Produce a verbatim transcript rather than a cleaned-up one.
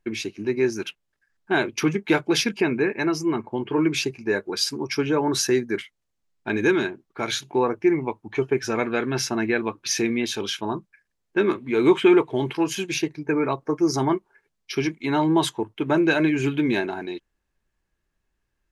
bir şekilde gezdir. Ha, çocuk yaklaşırken de en azından kontrollü bir şekilde yaklaşsın. O çocuğa onu sevdir. Hani değil mi? Karşılıklı olarak değil mi? Bak bu köpek zarar vermez sana, gel bak bir sevmeye çalış falan. Değil mi? Ya yoksa öyle kontrolsüz bir şekilde böyle atladığı zaman çocuk inanılmaz korktu. Ben de hani üzüldüm yani hani.